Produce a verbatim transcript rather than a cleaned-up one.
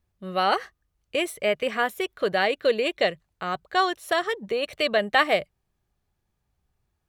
वाह, इस ऐतिहासिक खुदाई को लेकर आपका उत्साह देखते बनता है!